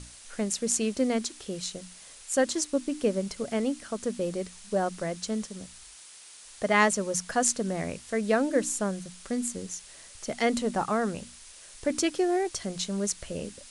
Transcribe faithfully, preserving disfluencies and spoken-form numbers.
Prince received an education such as would be given to any cultivated, well-bred gentleman. But as it was customary for younger sons of princes to enter the army, particular attention was paid